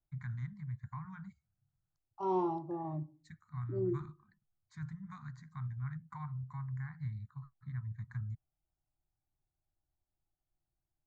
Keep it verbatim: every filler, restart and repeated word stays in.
mình cần đến thì mình phải có luôn ấy. Ờ rồi. Chứ còn Ừ. vợ, chưa tính vợ chứ còn đừng nói đến con con cái thì có khi là mình phải cần nhiều.